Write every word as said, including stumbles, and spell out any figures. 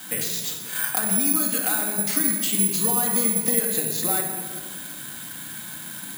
And he would um, preach in drive-in theatres like